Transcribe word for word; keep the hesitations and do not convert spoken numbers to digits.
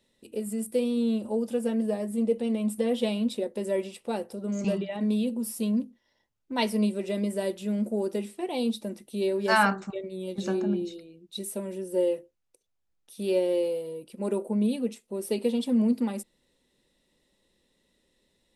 existem outras amizades independentes da gente, apesar de, tipo, ah, todo mundo ali é Sim, amigo, sim, mas o nível de amizade de um com o outro é diferente, tanto que eu e essa exato, amiga minha exatamente. de, de São José, que é que morou comigo, tipo, eu sei que a gente é muito mais